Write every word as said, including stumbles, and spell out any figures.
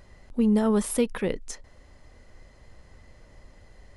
We know a secret.